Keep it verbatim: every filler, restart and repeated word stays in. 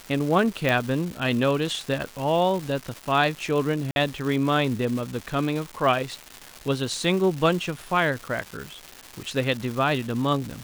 In one cabin, I noticed that all that the five children had to remind them of the coming of Christ was a single bunch of firecrackers, which they had divided among them.